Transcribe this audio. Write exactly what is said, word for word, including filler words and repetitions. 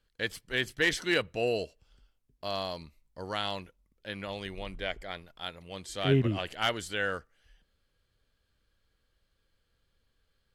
It's it's basically a bowl um, around and only one deck on, on one side. eighty. But like I was there.